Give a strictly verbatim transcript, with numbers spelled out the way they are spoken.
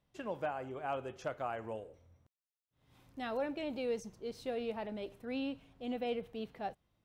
additional value out of the chuck eye roll. Now what I'm going to do is, is show you how to make three innovative beef cuts.